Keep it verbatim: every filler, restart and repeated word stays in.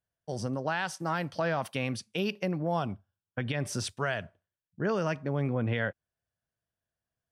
in the last nine playoff games, eight and one against the spread. Really like New England here.